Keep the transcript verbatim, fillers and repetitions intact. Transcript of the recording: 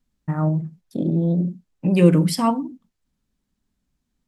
Nào, chị vừa đủ sống.